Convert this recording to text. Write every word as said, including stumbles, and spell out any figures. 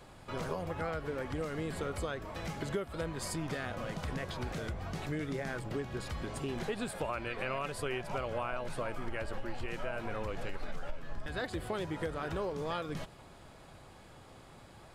they're like, oh my God, they're like, you know what I mean? So it's like, it's good for them to see that like connection that the community has with this, the team. It's just fun, and, and honestly, it's been a while, so I think the guys appreciate that, and they don't really take it for granted. It's actually funny because I know a lot of the